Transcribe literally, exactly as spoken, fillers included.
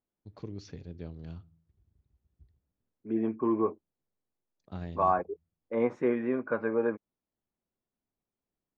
Kurgu seyrediyorum ya. Bilim kurgu. Aynen. Vay. En sevdiğim kategori